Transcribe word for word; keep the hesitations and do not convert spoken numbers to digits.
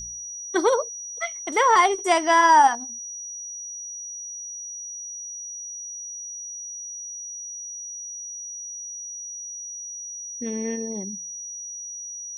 मतलब हर जगह। हम्म।